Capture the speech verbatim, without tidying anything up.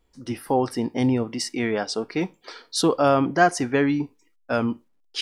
default in any of these areas. Okay, so um that's a very um